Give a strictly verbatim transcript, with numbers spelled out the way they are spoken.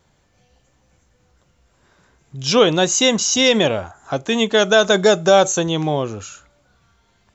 джой на семь семеро а ты никогда догадаться не можешь